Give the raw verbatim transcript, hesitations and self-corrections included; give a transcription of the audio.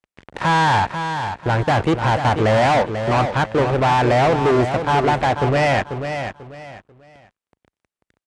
ถ้าหลังจากที่ผ่าตัดแล้วนอนพักโรงพยาบาลแล้วดูสภาพร่างกายคุณแม่